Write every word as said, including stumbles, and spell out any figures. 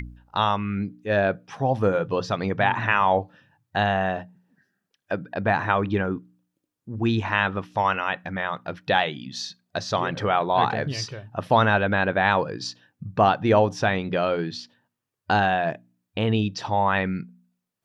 um, uh, proverb or something about how uh, about how you know we have a finite amount of days assigned yeah. to our lives, okay. Yeah, okay. a finite amount of hours. But the old saying goes, uh, any time